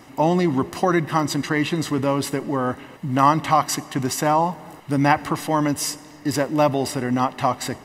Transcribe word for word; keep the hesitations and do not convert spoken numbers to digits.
only reported concentrations were those that were non-toxic to the cell, then that performance is at levels that are not toxic